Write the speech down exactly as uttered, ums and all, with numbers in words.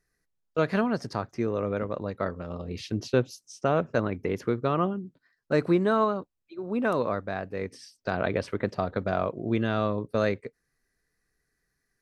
So I kind of wanted to talk to you a little bit about like our relationships stuff and like dates we've gone on. Like we know we know our bad dates that I guess we could talk about. We know, but like